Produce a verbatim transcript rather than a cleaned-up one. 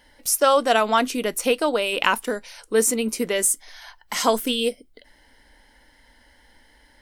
So that I want you to take away after listening to this healthy